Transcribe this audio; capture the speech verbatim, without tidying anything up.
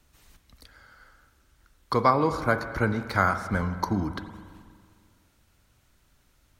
Gofalwch rhag prynu cath mewn cwd.